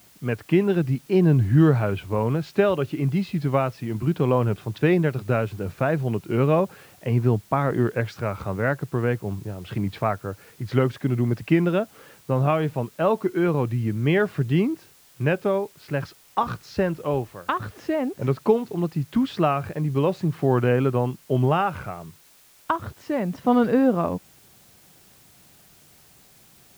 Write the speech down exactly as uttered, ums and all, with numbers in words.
met kinderen die in een huurhuis wonen. Stel dat je in die situatie een bruto loon hebt van tweeëndertigduizend vijfhonderd euro en je wil een paar uur extra gaan werken per week om ja, misschien iets vaker iets leuks te kunnen doen met de kinderen. Dan hou je van elke euro die je meer verdient, netto slechts acht cent over. acht cent? En dat komt omdat die toeslagen en die belastingvoordelen dan omlaag gaan. acht cent van een euro.